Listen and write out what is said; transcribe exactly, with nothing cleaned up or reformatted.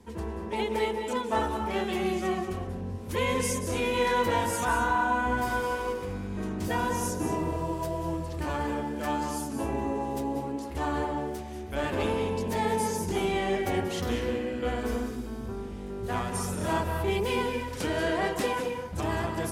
Mit Wind und Bach gewesen, wisst ihr weshalb? Das Mondkalb, das Mondkalb, verriet es dir im Stillen. Das raffinierte Tier tat es